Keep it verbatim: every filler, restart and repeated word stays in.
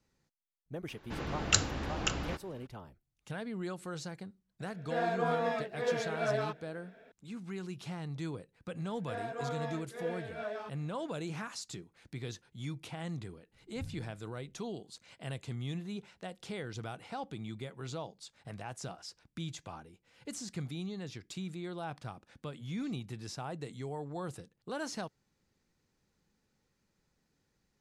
Membership fees apply. Cancel anytime. Can I be real for a second? That goal you have to exercise and eat better, you really can do it. But nobody is going to do it for you. And nobody has to, because you can do it if you have the right tools and a community that cares about helping you get results. And that's us, Beachbody. It's as convenient as your T V or laptop, but you need to decide that you're worth it. Let us help.